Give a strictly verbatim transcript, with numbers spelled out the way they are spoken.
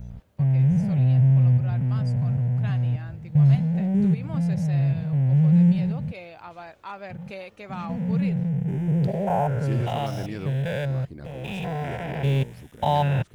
porque solía colaborar más con Ucrania antiguamente, tuvimos ese un poco de miedo que a ver, a ver qué, qué va a ocurrir. Sí, estaban de miedo. Imagina cómo se sentían los ucranianos.